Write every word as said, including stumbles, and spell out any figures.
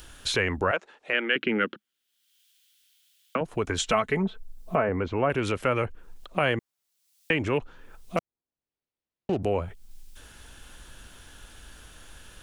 Same breath, and making the elf with his stockings. I am as light as a feather. I am an angel. I am a boy.